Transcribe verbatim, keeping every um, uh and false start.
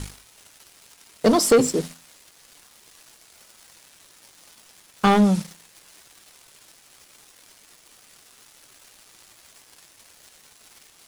Eu não sei se... Ah,